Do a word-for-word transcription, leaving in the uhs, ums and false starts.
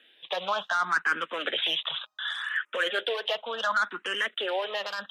no estaba matando congresistas. Por eso tuve que acudir a una tutela que hoy me garantizó